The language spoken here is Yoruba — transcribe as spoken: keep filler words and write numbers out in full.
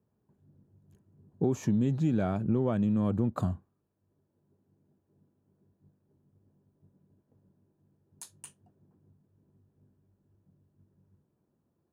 Oṣù méjìlá ló wà nínú ọdún kan.